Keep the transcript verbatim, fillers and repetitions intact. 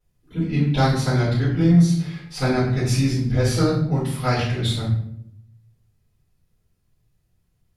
Ihm dank seiner Dribblings, seiner präzisen Pässe und Freistöße.